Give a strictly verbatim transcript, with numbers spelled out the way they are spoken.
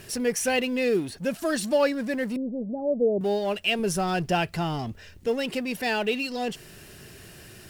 Some exciting news. The first volume of interviews is now available on Amazon dot com. The link can be found at Eat Lunch.